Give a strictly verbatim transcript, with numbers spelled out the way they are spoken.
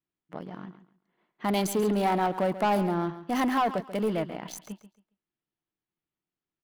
pojaan. Hänen silmiään alkoi painaa ja hän haukotteli leveästi.